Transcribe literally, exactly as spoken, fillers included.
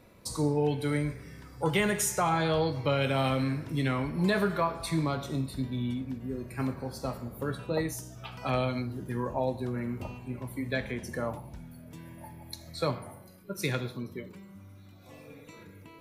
school doing organic style, but um, you know, never got too much into the really chemical stuff in the first place. Um, they were all doing, you know, a few decades ago. So let's see how this one's doing.